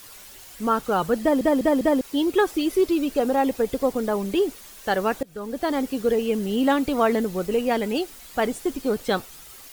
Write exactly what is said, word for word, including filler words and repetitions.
మాకు అబద్ధాలు ఇంట్లో సీసీటీవీ కెమెరాలు పెట్టుకోకుండా ఉండి తర్వాత దొంగతనానికి గురయ్యే మీలాంటి వాళ్లను వదిలేయాలనే పరిస్థితికి వచ్చాం.